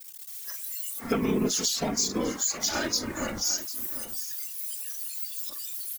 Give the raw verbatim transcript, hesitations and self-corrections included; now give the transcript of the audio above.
The moon is responsible for tides and currents.